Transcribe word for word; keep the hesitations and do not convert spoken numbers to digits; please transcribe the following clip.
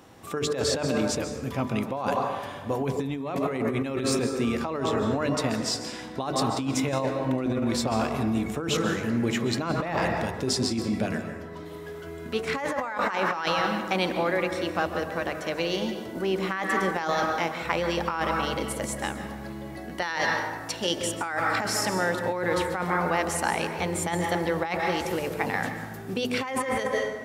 first S seventies that the company bought. But with the new upgrade, we noticed that the colors are more intense, lots of detail, more than we saw in the first version, which was not bad, but this is even better. Because of our high volume, and in order to keep up with productivity, we've had to develop a highly automated system that takes our customers' orders from our website and sends them directly to a printer. Because of the